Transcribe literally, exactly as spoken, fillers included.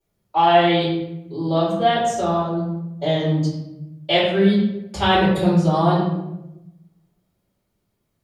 I love that song, and every time it comes on